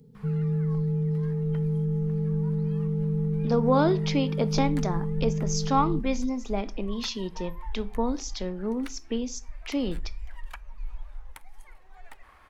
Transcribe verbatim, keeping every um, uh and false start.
The World Trade Agenda is a strong business-led initiative to bolster rules-based trade.